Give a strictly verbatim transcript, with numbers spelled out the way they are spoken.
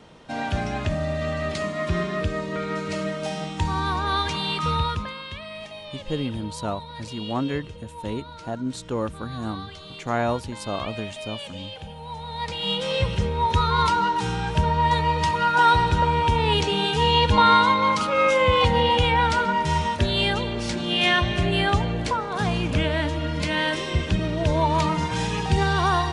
He pitied himself as he wondered if fate had in store for him the trials he saw others suffering.